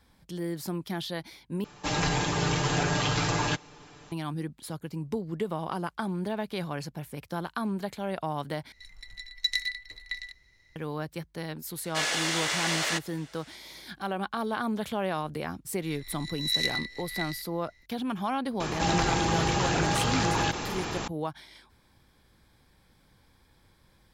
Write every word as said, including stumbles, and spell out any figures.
Ett liv som kanske om hur saker och ting borde vara. Alla andra verkar ju ha det så perfekt och alla andra klarar ju av det. Och ett jättesocialt liv och ett hem som är fint och alla, de här, alla andra klarar ju av det, ser det ut som på Instagram. Och sen så kanske man har A D H D när man använder A D H D-medicin och trycker på